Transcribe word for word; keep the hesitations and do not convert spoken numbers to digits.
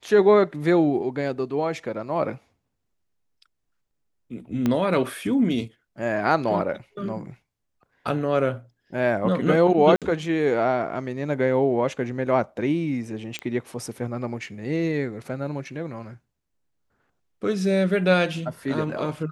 Chegou a ver o, o ganhador do Oscar, a Nora? Nora, o filme? É, a Nora. Não. A Nora. É, o Não, que não, ganhou o não- Oscar de. A, a menina ganhou o Oscar de melhor atriz. A gente queria que fosse a Fernanda Montenegro. Fernanda Montenegro não, né? Pois é, é A verdade. A, filha a, dela.